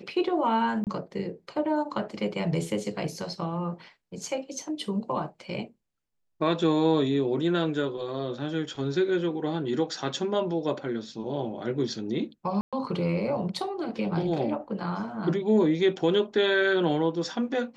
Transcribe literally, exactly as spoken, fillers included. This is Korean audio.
필요한 것들, 필요한 것들에 대한 메시지가 있어서 이 책이 참 좋은 것 같아. 맞아. 이 어린 왕자가 사실 전 세계적으로 한 일억 사천만 부가 팔렸어. 알고 있었니? 어, 그래. 엄청나게 많이 어. 팔렸구나. 그리고 이게 번역된 언어도 삼백